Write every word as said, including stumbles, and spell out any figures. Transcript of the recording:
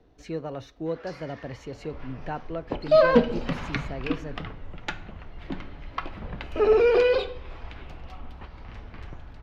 de les quotes de depreciació comptable que tindria l'equip si s'hagués